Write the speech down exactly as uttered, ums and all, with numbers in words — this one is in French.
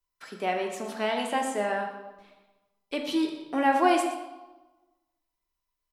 friter avec son frère et sa sœur. Et puis, on la voit... Est...